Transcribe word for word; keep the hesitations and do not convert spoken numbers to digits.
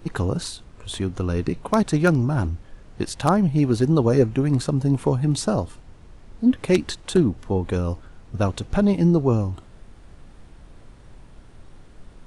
"Nicholas," pursued the lady, "quite a young man. It's time he was in the way of doing something for himself. And Kate too, poor girl, without a penny in the world."